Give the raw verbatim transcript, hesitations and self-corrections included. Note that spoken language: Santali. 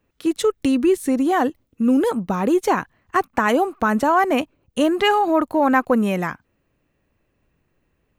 ᱠᱤᱪᱷᱩ ᱴᱤᱵᱷᱤ ᱥᱤᱨᱤᱭᱟᱞ ᱱᱩᱱᱟᱹᱜ ᱵᱟᱹᱲᱤᱡᱼᱟ ᱟᱨ ᱛᱟᱭᱚᱢ ᱯᱟᱸᱡᱟᱣᱟᱱᱼᱟ ᱮᱱᱨᱮᱦᱚᱸ ᱦᱚᱲ ᱠᱚ ᱚᱱᱟ ᱠᱚ ᱧᱮᱞᱟ ᱾